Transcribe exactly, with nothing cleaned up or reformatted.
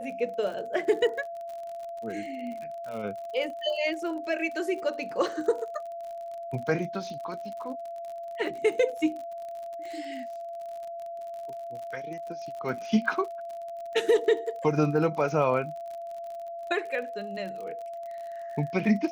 Así que todas. Pues, a ver. Este es un perrito psicótico. ¿Un perrito psicótico? Sí. ¿Un perrito psicótico? ¿Por dónde lo pasaban? Por Cartoon Network. ¿Un perrito